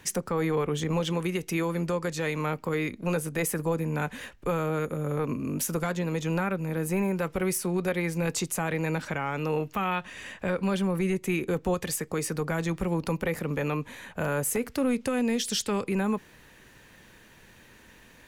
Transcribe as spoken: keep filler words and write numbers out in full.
Isto kao i oružje. Možemo vidjeti i ovim događajima koji unazad deset godina uh, uh, se događaju na međunarodnoj razini, da prvi su udari, znači carine na hranu, pa uh, možemo vidjeti potrese koji se događaju upravo u tom prehrambenom uh, sektoru i to je nešto što i nama